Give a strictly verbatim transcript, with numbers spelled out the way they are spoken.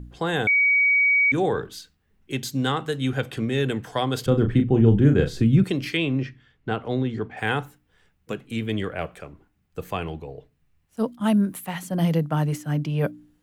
plan yours. It's not that you have committed and promised other people you'll do this. So you can change not only your path, but even your outcome, the final goal. So I'm fascinated by this idea